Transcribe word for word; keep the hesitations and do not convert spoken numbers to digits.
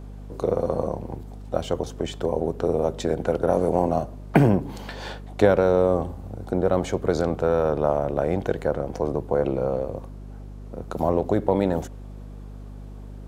că, așa cum spui și tu, au avut accidentări grave. Una, chiar când eram și eu prezent la, la Inter, chiar am fost după el, că m-a înlocuit pe mine.